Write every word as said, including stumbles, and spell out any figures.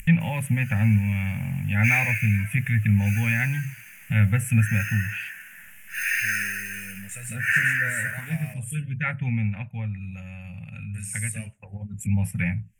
اه سمعت عنه، آه، يعني اعرف فكرة الموضوع يعني، آه، بس ما سمعتوش. آه، مسلسل بس ال- طريقة الصراحة التصوير بتاعته من اقوى ال- الحاجات اللي بالظبط. اتصورت في مصر يعني.